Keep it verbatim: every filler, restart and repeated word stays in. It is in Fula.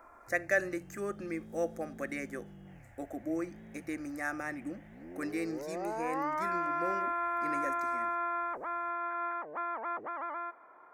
caggal nde coodmi o pompoɗejo o ko ɓooyi ete mi ñamani ɗum ko nden jimi hen gilngu mawngu ina yalti hen